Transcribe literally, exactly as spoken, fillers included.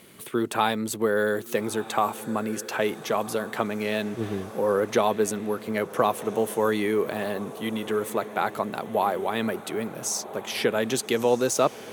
through times where things are tough, money's tight, jobs aren't coming in, mm-hmm. or a job isn't working out profitable for you, and you need to reflect back on that. Why? Why am I doing this? Like, should I just give all this up?